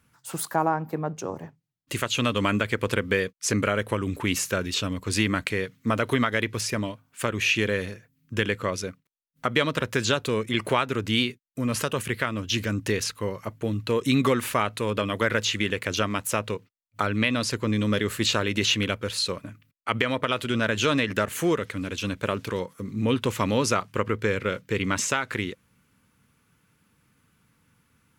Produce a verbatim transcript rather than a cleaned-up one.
su scala anche maggiore. Ti faccio una domanda che potrebbe sembrare qualunquista, diciamo così, ma, che, ma da cui magari possiamo far uscire delle cose. Abbiamo tratteggiato il quadro di uno Stato africano gigantesco, appunto, ingolfato da una guerra civile che ha già ammazzato, almeno secondo i numeri ufficiali, diecimila persone. Abbiamo parlato di una regione, il Darfur, che è una regione peraltro molto famosa proprio per, per i massacri.